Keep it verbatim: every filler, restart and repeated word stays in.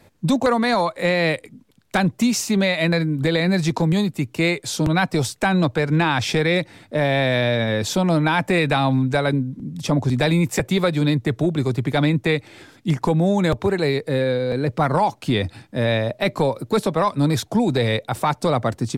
Dunque Romeo, eh, tantissime ener- delle energy community che sono nate o stanno per nascere eh, sono nate da un, dalla, diciamo così, dall'iniziativa di un ente pubblico, tipicamente il comune oppure le, eh, le parrocchie. Eh, ecco, questo però non esclude affatto la partecipazione